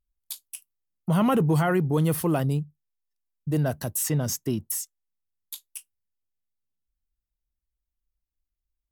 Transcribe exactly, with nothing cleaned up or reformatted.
Muhammadu Buhari bụ onye Fulani dị na Katsina steeti.